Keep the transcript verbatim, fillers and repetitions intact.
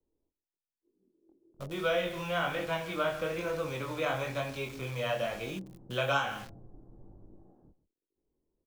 अभी भाई तुमने आमिर खान की बात कर दी ना, तो मेरे को भी आमिर खान की एक फिल्म याद आ गई, लगान।